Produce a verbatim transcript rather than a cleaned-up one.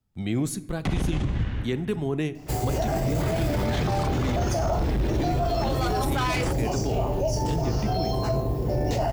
Music പ്രാക്ടീസിൽ എന്റെ മോനെ മറ്റു കേട്ടപ്പോ ഞാൻ ഞെട്ടിപ്പോയി.